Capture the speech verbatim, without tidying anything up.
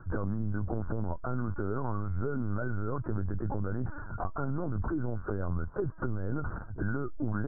permis de confondre un auteur, un jeune majeur qui avait été condamné à un an de prison ferme. Cette semaine, le ou les